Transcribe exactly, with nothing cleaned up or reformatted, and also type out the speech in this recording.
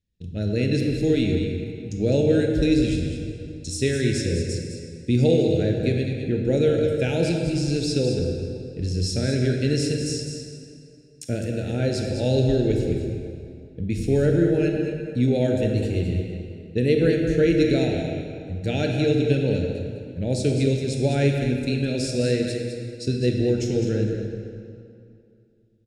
My land is before you. Dwell where it pleases you. To Sarah he says, Behold, I have given your brother a thousand pieces of silver. It is a sign of your innocence uh, in the eyes of all who are with you. And before everyone you are vindicated. Then Abraham prayed to God, and God healed Abimelech, and also healed his wife and the female slaves, so that they bore children.